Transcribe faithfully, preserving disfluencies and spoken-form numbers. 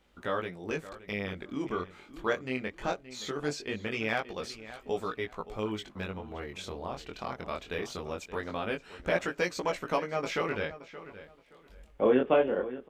regarding Lyft and Uber threatening to cut service in Minneapolis over a proposed minimum wage. So lots to talk about today, so let's bring them on in. Patrick, thanks so much for coming on the show today. Always a pleasure. Always a pleasure.